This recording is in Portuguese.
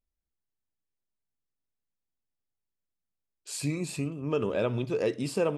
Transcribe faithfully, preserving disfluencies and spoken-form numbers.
Sim, sim, mano, era muito. é, Isso era